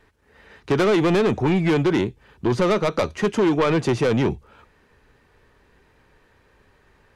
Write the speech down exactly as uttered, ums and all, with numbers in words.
게다가 이번에는 공익위원들이 노사가 각각 최초 요구안을 제시한 이후